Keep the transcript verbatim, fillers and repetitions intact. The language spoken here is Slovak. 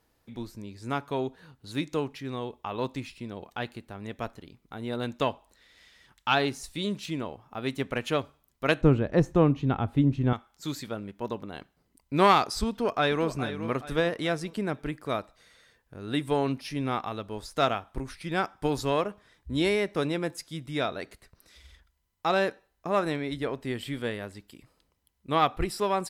rebusných znakov s litovčinou a lotyštinou, aj keď tam nepatrí. A nie len to. Aj s finčinou. A viete prečo? Pretože estónčina a finčina sú si veľmi podobné. No a sú tu aj rôzne aj mŕtve aj... jazyky, napríklad livončina alebo stará pruština. Pozor, nie je to nemecký dialekt. Ale hlavne mi ide o tie živé jazyky. No a pri slovanských